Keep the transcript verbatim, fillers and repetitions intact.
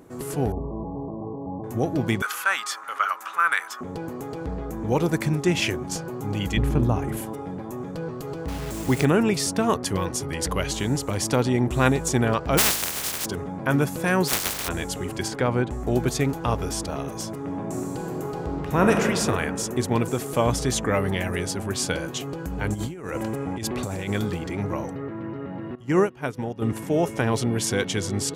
four. What will be the fate of our planet? What are the conditions needed for life? We can only start to answer these questions by studying planets in our own system and the thousands of planets we've discovered orbiting other stars. Planetary science is one of the fastest growing areas of research, and Europe is playing a leading role. Europe has more than four thousand researchers and